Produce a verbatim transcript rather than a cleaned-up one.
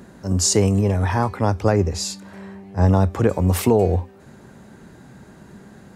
and seeing, you know, how can I play this? And I put it on the floor.